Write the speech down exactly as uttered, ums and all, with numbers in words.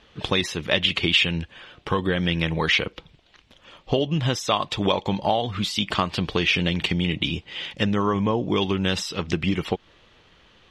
place of education, programming, and worship. Holden has sought to welcome all who seek contemplation and community in the remote wilderness of the beautiful